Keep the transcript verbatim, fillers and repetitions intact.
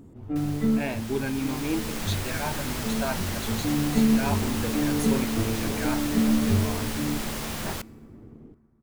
È unanimemente considerata nonostante la sua semplicità una delle canzoni più ricercate e più attuali.